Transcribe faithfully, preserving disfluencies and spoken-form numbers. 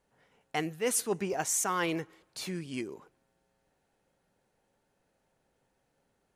and this will be a sign to you.